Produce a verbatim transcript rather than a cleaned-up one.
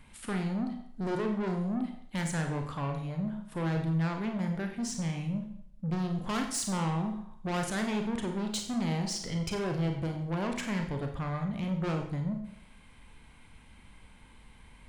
Friend, little Wound, as I will call him, for I do not remember his name, being quite small, was unable to reach the nest until it had been well trampled upon and broken,